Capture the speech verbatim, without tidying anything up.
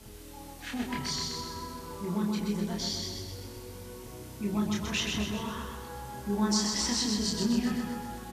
Focus. You want to be the best. You want to push it forward. You want success in this dunya.